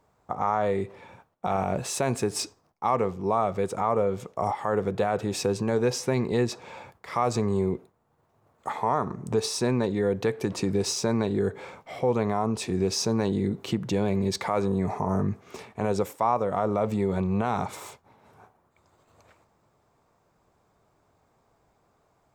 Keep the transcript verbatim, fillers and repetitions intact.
I uh, sense it's out of love. It's out of a heart of a dad who says, no, this thing is causing you harm. This sin that you're addicted to, this sin that you're holding on to, this sin that you keep doing is causing you harm. And as a father, I love you enough